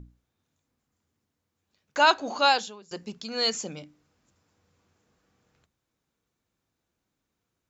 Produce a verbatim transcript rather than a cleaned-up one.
Как ухаживать за пекинесами?